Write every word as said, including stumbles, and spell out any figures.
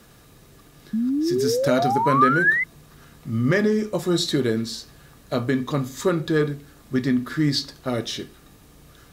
Since the start of the pandemic, many of our students have been confronted with increased hardship.